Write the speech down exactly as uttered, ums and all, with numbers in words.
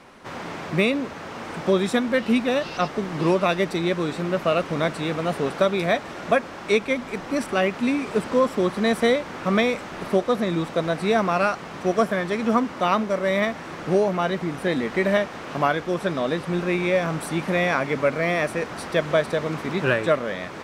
Main position पे ठीक है, आपको ग्रोथ आगे चाहिए, पोजीशन में फ़र्क होना चाहिए, बंदा सोचता भी है, बट एक एक इतनी स्लाइटली उसको सोचने से हमें फोकस नहीं लूज़ करना चाहिए। हमारा फोकस रहना चाहिए कि जो हम काम कर रहे हैं वो हमारे फील्ड से रिलेटेड है, हमारे को उससे नॉलेज मिल रही है, हम सीख रहे हैं, आगे बढ़ रहे हैं, ऐसे स्टेप बाय स्टेप हम सीरीज चढ़ रहे हैं।